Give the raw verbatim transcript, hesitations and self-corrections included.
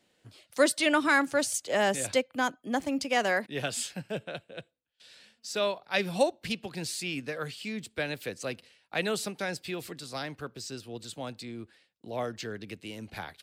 First do no harm, first uh, yeah. stick not nothing together. Yes. So I hope people can see there are huge benefits. Like I know sometimes people for design purposes will just want to do larger to get the impact.